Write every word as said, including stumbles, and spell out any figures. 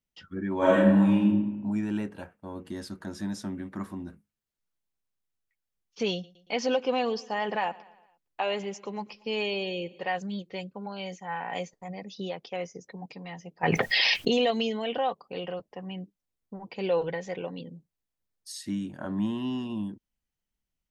Pero igual es muy, muy de letra, como que sus canciones son bien profundas. Sí, eso es lo que me gusta del rap. A veces como que transmiten como esa, esa energía que a veces como que me hace falta. Y lo mismo el rock, el rock también como que logra hacer lo mismo. Sí, a mí